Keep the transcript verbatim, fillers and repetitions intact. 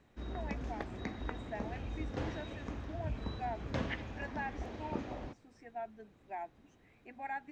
Não é fácil. Atenção, é preciso que já seja um bom advogado para dar-se toda uma sociedade de advogados, embora